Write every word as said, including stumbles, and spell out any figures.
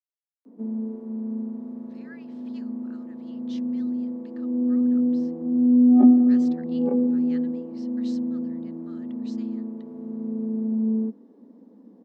Very few out of each million become grown-ups. The rest are eaten by enemies or smothered in mud or sand.